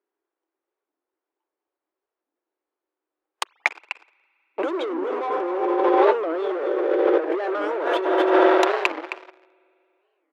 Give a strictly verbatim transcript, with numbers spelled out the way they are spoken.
Dumi nimo ho no yɛ aduana ho